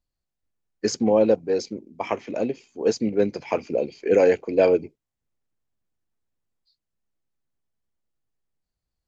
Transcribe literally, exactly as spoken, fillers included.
اسم ولد باسم بحرف الألف واسم بنت بحرف الألف. إيه رأيك في اللعبة دي؟